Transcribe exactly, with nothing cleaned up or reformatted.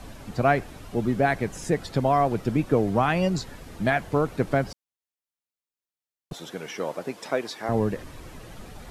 tonight. We'll be back at six tomorrow with D'Amico Ryans, Matt Burke, defense. This is going to show up. I think Titus Howard